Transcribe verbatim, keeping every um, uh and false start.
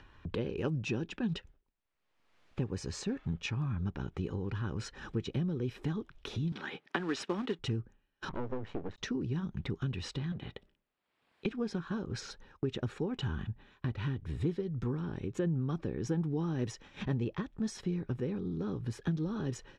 day of judgment. There was a certain charm about the old house which Emily felt keenly and responded to, although she was too young to understand it. It was a house which aforetime had had vivid brides and mothers and wives, and the atmosphere of their loves and lives